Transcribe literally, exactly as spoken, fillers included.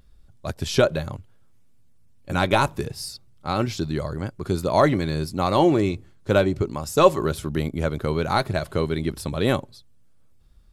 like the shutdown. And I got this. I understood the argument, because the argument is not only could I be putting myself at risk for being having COVID, I could have COVID and give it to somebody else.